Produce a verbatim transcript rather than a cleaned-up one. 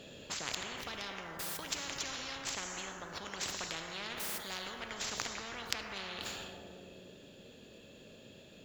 Sari padamu, ujar Cahyo sambil menghunus pedangnya lalu menusuk tenggorokan Mei.